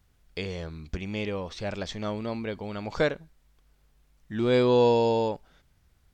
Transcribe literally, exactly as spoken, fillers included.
eh, primero se ha relacionado un hombre con una mujer, luego